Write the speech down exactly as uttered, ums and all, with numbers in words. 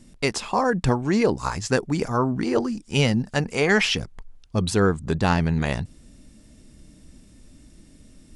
"It's hard to realize that we are really in an airship," observed the Diamond Man.